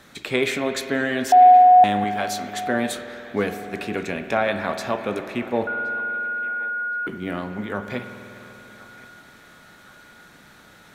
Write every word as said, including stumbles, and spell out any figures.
educational experience, and we've had some experience with the ketogenic diet and how it's helped other people. You know, we are paying.